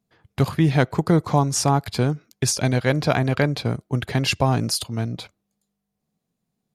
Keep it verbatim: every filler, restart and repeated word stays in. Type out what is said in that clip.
Doch wie Herr Kuckelkorn sagte, ist eine Rente eine Rente und kein Sparinstrument.